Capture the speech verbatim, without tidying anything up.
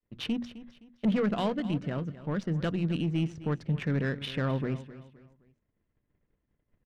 Chiefs. And here with all the details, of course, is W B E Z sports contributor Cheryl Race.